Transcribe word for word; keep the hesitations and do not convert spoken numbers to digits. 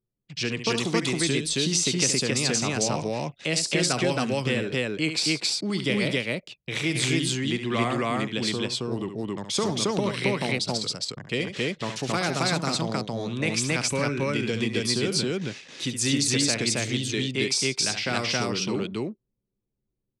Je n'ai pas, pas trouvé d'études qui s'est questionné à savoir, à savoir est-ce que, est d'avoir, d'avoir une pelle X, X ou Y, y réduit, réduit les douleurs, les douleurs ou les blessures, ou les blessures au dos. Au dos. Donc ça, on n'a pas, pas réponse à ça. À ça okay? Okay? Donc il faut, faut faire attention, attention quand on, on extrapole des données d'études qui disent que ça réduit de X la charge sur le dos.